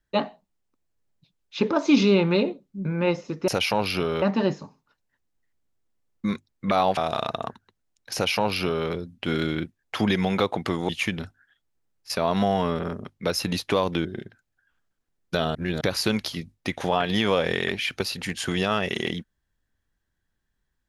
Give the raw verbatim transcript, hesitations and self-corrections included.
Ben, je sais pas si j'ai aimé, mais c'était Ça change. euh, intéressant. m- Bah, enfin, ça change euh, de tous les mangas qu'on peut voir d'habitude. C'est vraiment, euh, bah, c'est l'histoire de d'un- d'une personne qui découvre un livre et je sais pas si tu te souviens et il